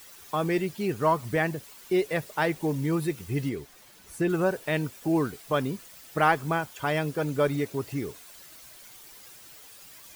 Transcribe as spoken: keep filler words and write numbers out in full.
अमेरिकी rock band एएफआईको music video silver and cold पनि प्रागमा छायाङ्कन गरिएको थियो।